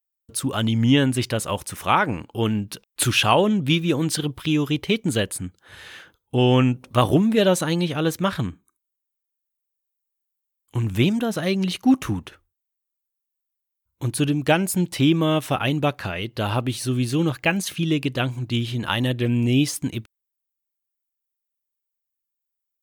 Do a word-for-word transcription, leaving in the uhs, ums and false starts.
zu animieren, sich das auch zu fragen und zu schauen, wie wir unsere Prioritäten setzen und warum wir das eigentlich alles machen und wem das eigentlich gut tut. Und zu dem ganzen Thema Vereinbarkeit, da habe ich sowieso noch ganz viele Gedanken, die ich in einer der nächsten Episoden